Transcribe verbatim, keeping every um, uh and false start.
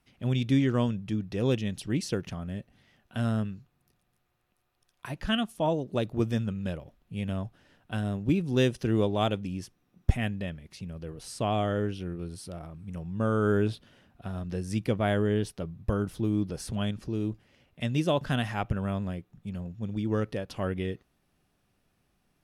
And when you do your own due diligence research on it, um, I kind of fall like within the middle, you know. Uh, we've lived through a lot of these pandemics. You know, there was SARS, there was, um, you know, MERS, um, the Zika virus, the bird flu, the swine flu. And these all kind of happen around like, you know, when we worked at Target.